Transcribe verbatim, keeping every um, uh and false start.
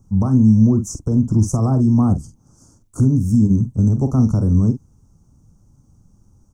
bani mulți pentru salarii mari, când vin în epoca în care noi